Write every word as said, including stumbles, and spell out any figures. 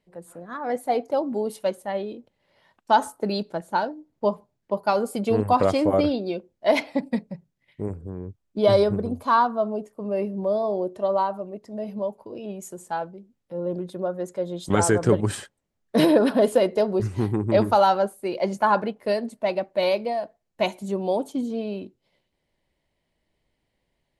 assim, ah, vai sair teu bucho, vai sair tuas tripas, sabe? Por, por causa assim, de um Hum, pra fora. cortezinho. Uhum. E aí eu brincava muito com meu irmão, eu trollava muito meu irmão com isso, sabe? Eu lembro de uma vez que a gente Vai ser tava teu brincando. bucho. Vai sair teu bucho. Eu falava assim, a gente tava brincando de pega-pega perto de um monte de,